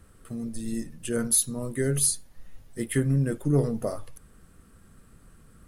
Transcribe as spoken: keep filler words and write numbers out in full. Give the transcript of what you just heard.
répondit John Mangles, et que nous ne coulerons pas.